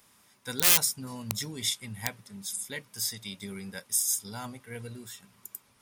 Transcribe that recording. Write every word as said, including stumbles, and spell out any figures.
The last known Jewish inhabitants fled the city during the Islamic Revolution.